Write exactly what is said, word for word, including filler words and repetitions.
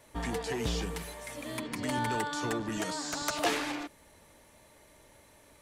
Reputation, be notorious.